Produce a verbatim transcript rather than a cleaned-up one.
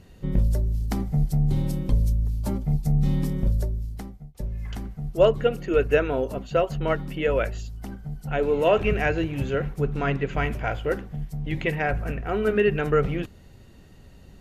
Welcome to a demo of SelfSmart P O S. I will log in as a user with my defined password. You can have an unlimited number of users.